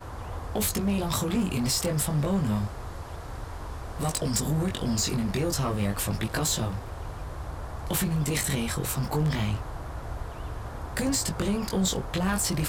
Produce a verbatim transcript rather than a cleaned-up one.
Of de melancholie in de stem van Bono. Wat ontroert ons in een beeldhouwwerk van Picasso? Of in een dichtregel van Komrij? Kunst brengt ons op plaatsen die